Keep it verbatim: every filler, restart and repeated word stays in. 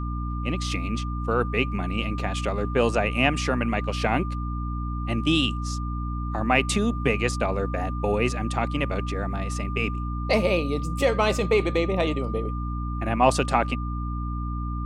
in exchange for big money and cash dollar bills. I am Sherman Michael Shunk, and these are my two biggest dollar bad boys. I'm talking about Jeremiah Saint Baby. Hey, it's Jeremiah Saint Baby, baby. How you doing, baby? And I'm also talking